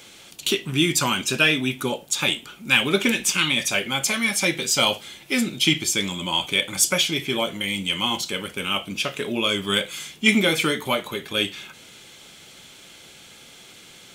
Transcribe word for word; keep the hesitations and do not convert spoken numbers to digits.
Kit review time. Today we've got tape. Now we're looking at Tamiya tape. Now Tamiya tape itself isn't the cheapest thing on the market, and especially if you're like me and you mask everything up and chuck it all over it, you can go through it quite quickly.